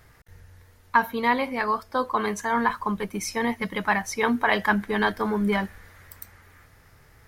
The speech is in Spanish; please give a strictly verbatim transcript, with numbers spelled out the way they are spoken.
A finales de agosto comenzaron las competiciones de preparación para el Campeonato Mundial.